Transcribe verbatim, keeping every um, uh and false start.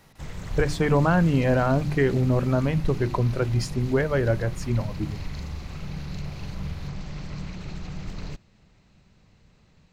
Presso i Romani era anche un ornamento che contraddistingueva i ragazzi nobili.